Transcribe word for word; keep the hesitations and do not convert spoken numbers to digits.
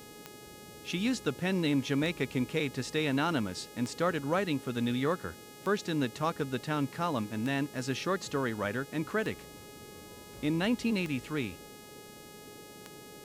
She used the pen name Jamaica Kincaid to stay anonymous and started writing for The New Yorker, first in the Talk of the Town column and then as a short story writer and critic. In nineteen eighty-three,